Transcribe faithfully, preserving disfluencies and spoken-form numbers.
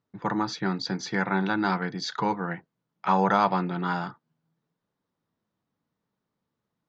Información se encierra en la nave Discovery, ahora abandonada.